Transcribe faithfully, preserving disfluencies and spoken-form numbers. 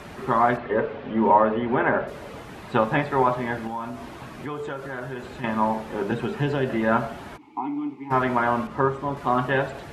Surprise if you are the winner. So thanks for watching, everyone. Go check out his channel. Uh, this was his idea. I'm going to be having my own personal contest